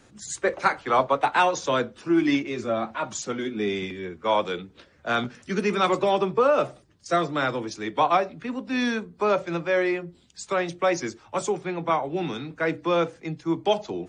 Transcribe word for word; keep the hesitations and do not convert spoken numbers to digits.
spectacular, but the outside truly is a absolutely garden. Um, you could even have a garden birth. Sounds mad, obviously, but I, people do birth in a very strange places. I saw a thing about a woman gave birth into a bottle.